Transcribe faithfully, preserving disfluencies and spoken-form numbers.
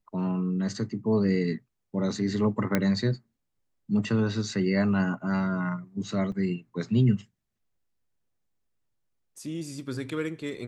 con este tipo de, por así decirlo, preferencias, muchas veces se llegan a, a abusar de, pues, niños. Sí, sí, sí, pues hay que ver en qué, en